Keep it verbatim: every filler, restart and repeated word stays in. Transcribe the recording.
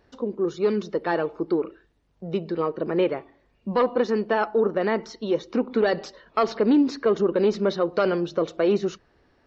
conclusions de cara al futur. Dit d'una altra manera, vol presentar ordenats i estructurats els camins que els organismes autònoms dels països